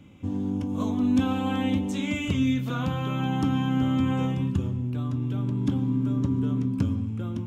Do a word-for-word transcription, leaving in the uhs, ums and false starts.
Oh, night divine.